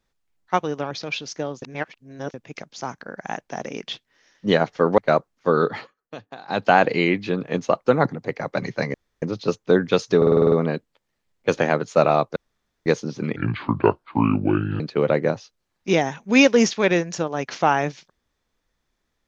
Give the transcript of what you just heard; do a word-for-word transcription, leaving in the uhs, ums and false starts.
probably learn social skills that never to pick up soccer at that age. Yeah, for wake up for at that age and, and stuff, they're not going to pick up anything. It's just they're just doing it because they have it set up. I guess it's an introductory way into it, I guess. Yeah, we at least went into like five